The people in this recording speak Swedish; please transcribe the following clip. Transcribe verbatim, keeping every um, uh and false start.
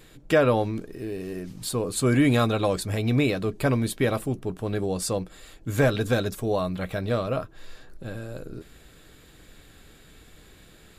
de, så, så är det ju inga andra lag som hänger med. Då kan de ju spela fotboll på en nivå som väldigt, väldigt få andra kan göra.